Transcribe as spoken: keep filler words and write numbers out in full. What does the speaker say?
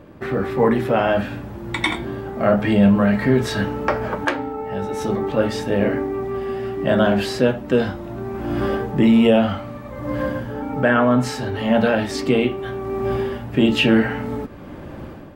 For forty-five R P M records, and has its little place there. And I've set the the uh, balance and anti-skate feature